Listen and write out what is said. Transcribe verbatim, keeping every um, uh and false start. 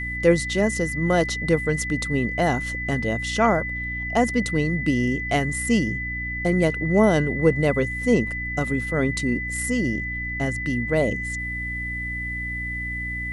there's just as much difference between F and F sharp as between B and C, and yet one would never think of referring to C as B raised.